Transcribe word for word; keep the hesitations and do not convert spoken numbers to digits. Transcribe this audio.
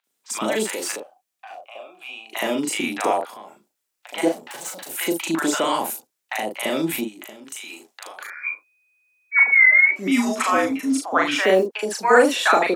Smartyface at M V M T dot com. Again, that's up to fifty percent off at M V M T dot com. Mealtime inspiration is worth shopping